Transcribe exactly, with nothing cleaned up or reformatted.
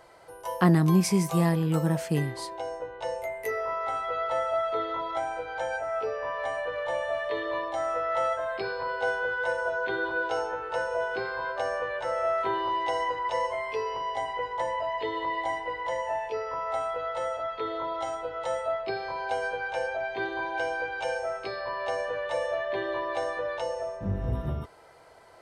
Αναμνήσεις δια αλληλογραφίας.